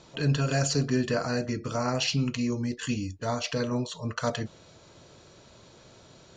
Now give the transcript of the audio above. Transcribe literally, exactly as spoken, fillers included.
Hauptinteresse gilt der algebraischen Geometrie, Darstellungs- und Kategorietheorie.